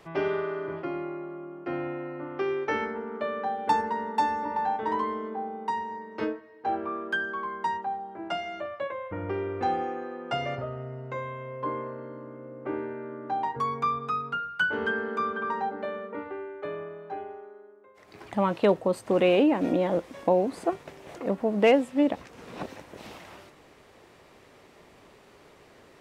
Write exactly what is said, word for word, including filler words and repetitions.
Então, aqui eu costurei a minha bolsa, eu vou desvirar.